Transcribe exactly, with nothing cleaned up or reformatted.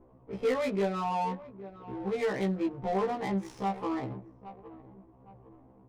Here we go. We are in the boredom and suffering.